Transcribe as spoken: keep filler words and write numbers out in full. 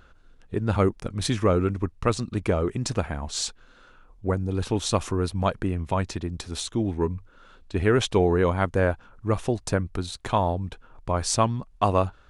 in the hope that Missus Rowland would presently go into the house when the little sufferers might be invited into the schoolroom to hear a story or have their ruffled tempers calmed by some other